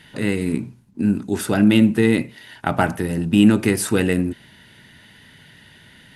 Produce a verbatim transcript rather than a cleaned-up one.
Eh, usualmente, aparte del vino que suelen